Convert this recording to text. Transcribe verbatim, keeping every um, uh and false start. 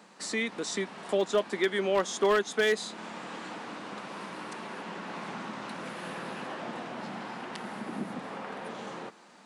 Seat, the seat folds up to give you more storage space.